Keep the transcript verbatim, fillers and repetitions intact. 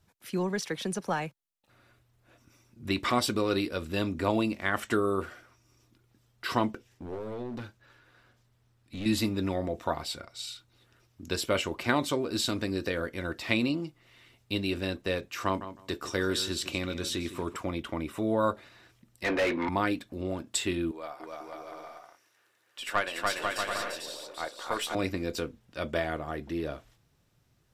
Fuel restrictions apply. The possibility of them going after Trump world using the normal process. The special counsel is something that they are entertaining in the event that Trump, Trump declares his candidacy for twenty twenty-four, and they might want to uh, uh, to try to try to. I personally think that's a, a bad idea.